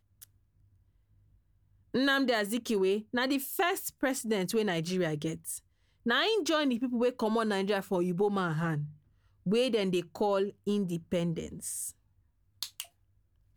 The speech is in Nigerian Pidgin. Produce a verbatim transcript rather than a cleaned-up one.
Nnamdi Azikiwe na the first president wey Nigeria get. Na him join the people wey comot Nigeria for Igbo man hand, wey dem dey call independence.